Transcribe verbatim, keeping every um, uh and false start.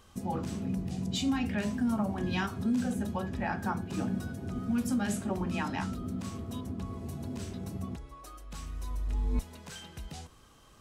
sportului. Și mai cred că în România încă se pot crea campioni. Mulțumesc, România mea!